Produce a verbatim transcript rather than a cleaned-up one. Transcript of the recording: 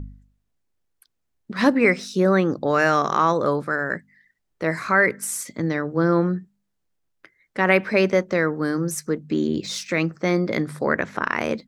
Rub your healing oil all over their hearts and their womb. God, I pray that their wombs would be strengthened and fortified.